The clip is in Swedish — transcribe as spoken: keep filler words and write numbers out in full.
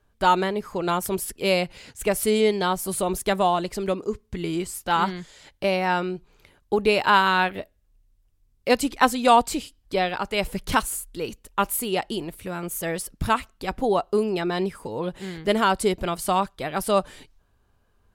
människorna som eh, ska synas och som ska vara liksom de upplysta. Mm. Eh, och det är jag tycker alltså jag tycker att det är förkastligt att se influencers pracka på unga människor mm. den här typen av saker. Alltså